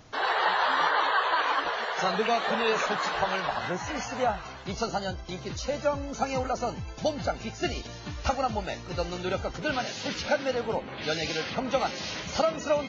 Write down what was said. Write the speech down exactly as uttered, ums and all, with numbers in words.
자, 누가 그녀의 솔직함을 막을 수 있으랴. 이천사 년 인기 최정상에 올라선 몸짱 빅스니. 타고난 몸에 끝없는 노력과 그들만의 솔직한 매력으로 연예계를 평정한 사랑스러운